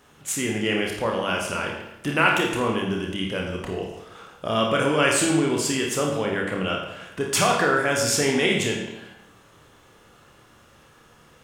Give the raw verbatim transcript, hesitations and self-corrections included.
see in the game against Portland last night. Did not get thrown into the deep end of the pool, uh, but who I assume we will see at some point here coming up. That Tucker has the same agent